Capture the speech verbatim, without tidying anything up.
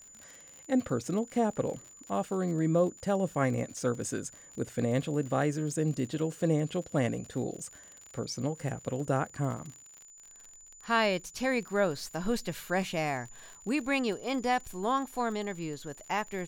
And Personal Capital, offering remote telefinance services with financial advisors and digital financial planning tools. personal capital dot com. Hi, it's Terry Gross, the host of Fresh Air. We bring you in-depth, long-form interviews with actors,